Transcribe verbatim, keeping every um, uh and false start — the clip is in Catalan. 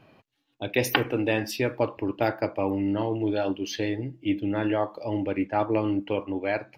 Aquesta tendència pot portar cap a un nou model docent i donar lloc a un veritable entorn obert